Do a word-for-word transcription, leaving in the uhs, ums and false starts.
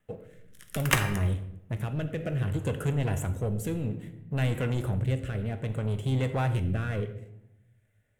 ต้องการไหมนะครับมันเป็นปัญหาที่เกิดขึ้นในหลายสังคมซึ่งในกรณีของประเทศไทยเนี่ยเป็นกรณีที่เรียกว่าเห็นได้